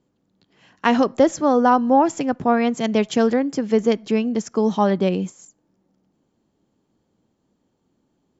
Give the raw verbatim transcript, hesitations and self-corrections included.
I hope this will allow more Singaporeans and their children to visit during the school holidays